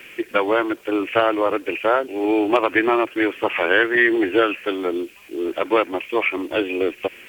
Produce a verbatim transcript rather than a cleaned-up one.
دوامة الفعل ورد الفعل، ومضى بنا نطوي الصفحة هذه، مازالت الأبواب مفتوحة من أجل